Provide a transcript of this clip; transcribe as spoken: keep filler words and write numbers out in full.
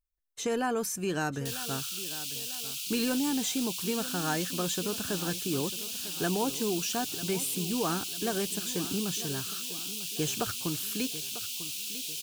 שאלה לא סבירה בהכרח. מיליוני אנשים עוקבים אחרייך ברשתות החברתיות, למרות שהורשעת בסיוע לרצח של אמא שלך. יש בך קונפליקט?